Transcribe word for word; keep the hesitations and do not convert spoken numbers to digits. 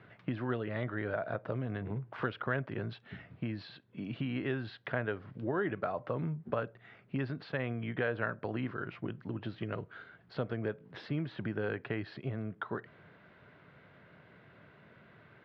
he's really angry at them. And in mm-hmm. First Corinthians, he's he is kind of worried about them, but he isn't saying you guys aren't believers, which is, you know, something that seems to be the case in